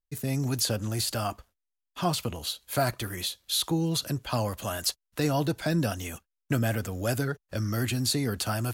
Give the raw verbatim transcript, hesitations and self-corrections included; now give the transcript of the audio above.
everything would suddenly stop. Hospitals, factories, schools, and power plants, they all depend on you. No matter the weather, emergency, or time of